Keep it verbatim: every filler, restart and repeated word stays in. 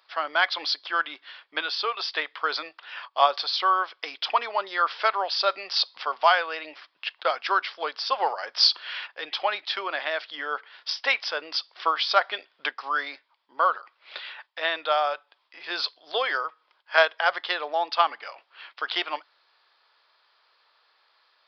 from a maximum security Minnesota State Prison uh, to serve a twenty-one year federal sentence for violating uh, George Floyd's civil rights and twenty-two and a half year state sentence for second degree murder. And uh, his lawyer had advocated a long time ago for keeping him